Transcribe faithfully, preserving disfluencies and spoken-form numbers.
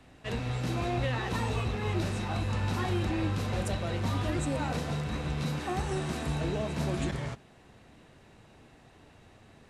What's up, buddy? I love coaching.